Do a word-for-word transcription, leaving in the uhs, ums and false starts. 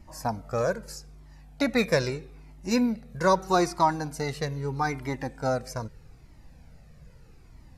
some curves. Typically, in drop wise condensation, you might get a curve some